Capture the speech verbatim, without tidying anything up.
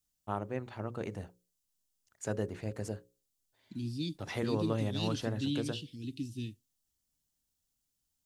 عربية متحركة، ايه ده؟ تصدق دي فيها كذا. طب بالظبط، حلو فانت والله، يعني هو بتبقى عارف شارع عشان الدنيا كذا. ماشيه حواليك ازاي.